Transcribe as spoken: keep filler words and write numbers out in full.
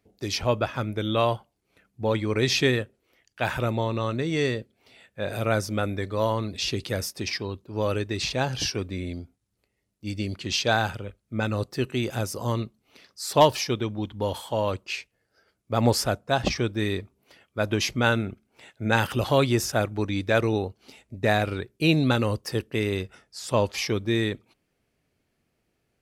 دژها به حمدالله با یورش قهرمانانه رزمندگان شکسته شد. وارد شهر شدیم، دیدیم که شهر مناطقی از آن صاف شده بود با خاک و مسطح شده و دشمن نخلهای سربریده رو در این مناطق صاف شده